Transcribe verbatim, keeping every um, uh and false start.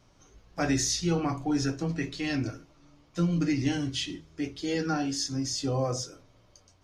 Parecia uma coisa tão pequena, tão brilhante, pequena e silenciosa.